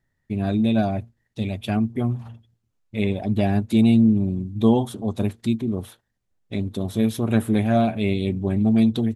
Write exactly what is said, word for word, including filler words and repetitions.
final de la, de la Champions, eh, ya tienen dos o tres títulos. Entonces eso refleja eh, el buen momento que